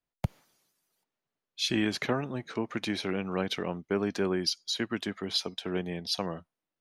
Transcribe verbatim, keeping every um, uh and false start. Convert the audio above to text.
She is currently co-producer and writer on Billy Dilly's Super Duper Subterranean Summer.